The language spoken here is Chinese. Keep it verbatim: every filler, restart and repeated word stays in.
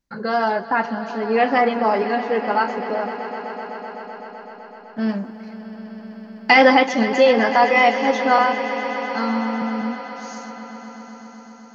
两个大城市，一个是爱丁堡，一个是格拉斯哥。嗯，挨得还挺近的，大概开车，嗯，